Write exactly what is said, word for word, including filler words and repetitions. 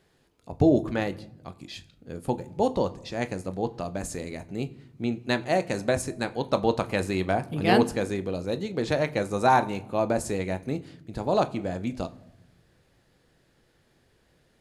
A pók megy, a kis, fog egy botot, és elkezd a bottal beszélgetni. Mint, nem, elkezd beszél, nem, ott a bot a kezébe, igen, a nyolc kezéből az egyikbe, és elkezd az árnyékkal beszélgetni, mintha valakivel vita...